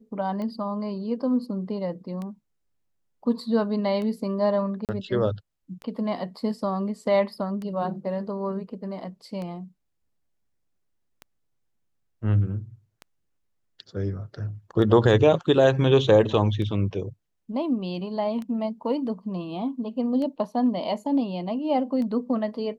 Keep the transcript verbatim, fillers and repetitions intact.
पुराने सॉन्ग है ये तो मैं सुनती रहती हूँ। कुछ जो अभी नए भी सिंगर है उनके भी अच्छी तो बात। कितने अच्छे सॉन्ग है। सैड सॉन्ग की बात करें तो वो भी कितने अच्छे हैं। हम्म हम्म, सही बात है। कोई दुख है क्या आपकी लाइफ में जो सैड सॉन्ग्स ही सुनते हो? नहीं, मेरी लाइफ में कोई दुख नहीं है, लेकिन मुझे पसंद है। ऐसा नहीं है ना कि यार कोई दुख होना चाहिए